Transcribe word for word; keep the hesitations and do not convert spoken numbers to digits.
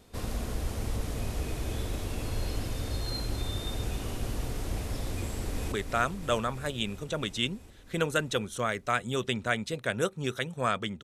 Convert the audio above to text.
mười tám đầu năm hai nghìn không trăm mười chín, khi nông dân trồng xoài tại nhiều tỉnh thành trên cả nước như Khánh Hòa, Bình